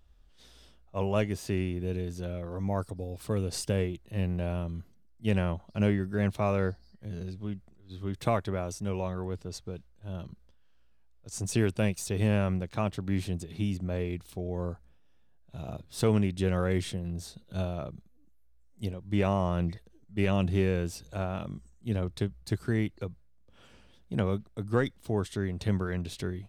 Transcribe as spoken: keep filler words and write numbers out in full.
a legacy that is uh, remarkable for the state. And, um, you know, I know your grandfather, as, we, as we've talked about, is no longer with us, but um, a sincere thanks to him, the contributions that he's made for uh, so many generations, uh, you know, beyond beyond his, um, you know, to, to create a, you know, a, a great forestry and timber industry